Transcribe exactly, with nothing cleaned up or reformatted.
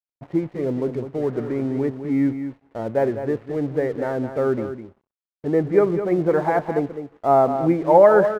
teaching. I'm looking forward to being with you. Uh, that is this Wednesday at nine thirty. And then a few other things that are happening. Um, we are